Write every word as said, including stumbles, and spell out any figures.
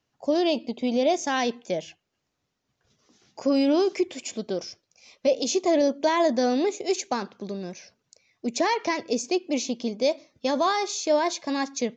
koyu renkli tüylere sahiptir. Kuyruğu küt uçludur ve eşit aralıklarla dağılmış üç bant bulunur. Uçarken esnek bir şekilde yavaş yavaş kanat çırpar.